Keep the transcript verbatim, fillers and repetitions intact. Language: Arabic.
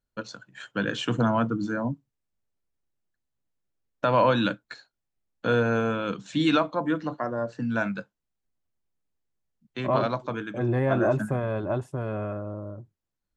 سؤال سخيف بلاش. شوف انا مؤدب ازاي اهو. طب اقول لك. آه في لقب يطلق على فنلندا. ايه بقى اه، لقب اللي اللي بيطلق هي على الألف فنلندا؟ الألف